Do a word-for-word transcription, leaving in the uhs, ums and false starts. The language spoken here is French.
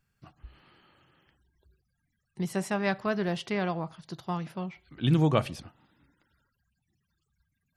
Mais ça servait à quoi de l'acheter alors Warcraft trois Reforged ? Les nouveaux graphismes.